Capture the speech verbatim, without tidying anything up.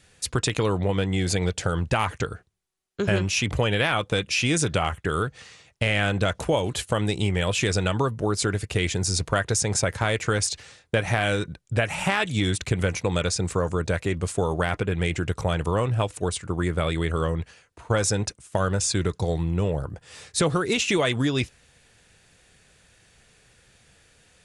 this particular woman using the term doctor. Mm-hmm. And she pointed out that she is a doctor. And a quote from the email, she has a number of board certifications as a practicing psychiatrist that had that had used conventional medicine for over a decade before a rapid and major decline of her own health forced her to reevaluate her own present pharmaceutical norm. So her issue, I really